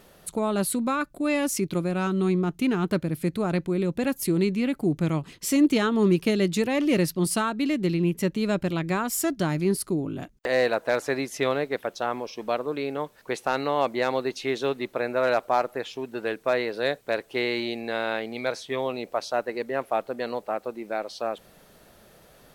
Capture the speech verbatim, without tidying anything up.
Scuola subacquea si troveranno in mattinata per effettuare poi le operazioni di recupero. Sentiamo Michele Girelli, responsabile dell'iniziativa per la Gas Diving School. È la terza edizione che facciamo su Bardolino. Quest'anno abbiamo deciso di prendere la parte sud del paese perché in, in immersioni passate che abbiamo fatto abbiamo notato diversa